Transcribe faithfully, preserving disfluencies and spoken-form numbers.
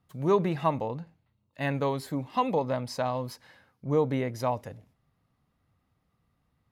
will be humbled, and those who humble themselves will be exalted.